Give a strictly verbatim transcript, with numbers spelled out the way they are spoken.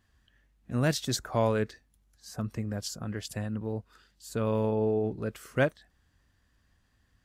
And let's just call it something that's understandable. So let fret